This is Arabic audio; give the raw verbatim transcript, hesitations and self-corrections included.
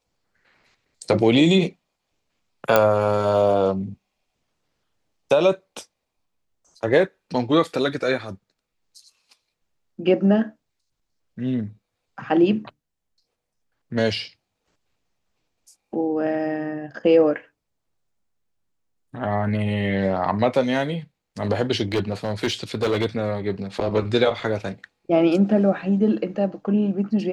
طب قولي لي، آه... ثلاث حاجات موجودة في ثلاجة أي حد. جبنة. امم حليب. ماشي. وخيار. يعني عامة يعني أنا ما بحبش الجبنة، فما فيش في ثلاجتنا جبنة، فبديلي أو حاجة تانية. يعني انت الوحيد اللي انت بكل البيت مش